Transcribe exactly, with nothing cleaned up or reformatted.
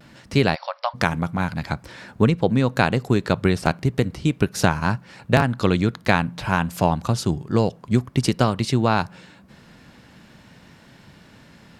ที่หลายคนต้องการมากๆนะครับวันนี้ผมมีโอกาสได้คุยกับบริษัทที่เป็นที่ปรึกษาด้านกลยุทธ์การ transform เข้าสู่โลกยุคดิจิทัลที่ชื่อว่า